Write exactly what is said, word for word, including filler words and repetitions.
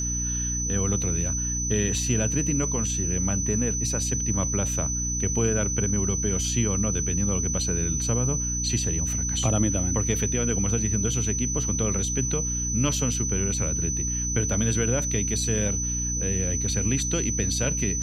eh, o el otro día. Eh, si el Athletic no consigue mantener esa séptima plaza que puede dar premio europeo sí o no, dependiendo de lo que pase del sábado, sí sería un fracaso. Para mí también. Porque efectivamente, como estás diciendo, esos equipos, con todo el respeto, no son superiores al Athletic. Pero también es verdad que hay que ser, eh, hay que ser listo y pensar que